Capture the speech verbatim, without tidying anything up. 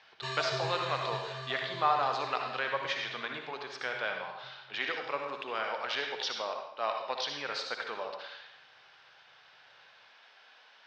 Bez ohledu na to, jaký má názor na Andreje Babiše, že to není politické téma, že jde opravdu do tuhého a že je potřeba ta opatření respektovat.